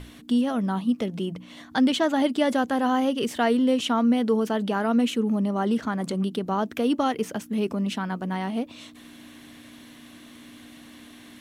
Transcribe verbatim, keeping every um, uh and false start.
की है और ना ही तरदीद। अंदेशा जाहिर किया जाता रहा है कि इसराइल ने शाम में दो हज़ार ग्यारह में शुरू होने वाली खाना जंगी के बाद कई बार इस असलहे को निशाना बनाया है।